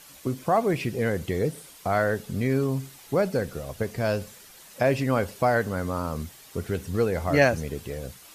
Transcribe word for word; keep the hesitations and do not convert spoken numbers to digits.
we probably should introduce our new weather girl because, as you know, I fired my mom, which was really hard yes. for me to do.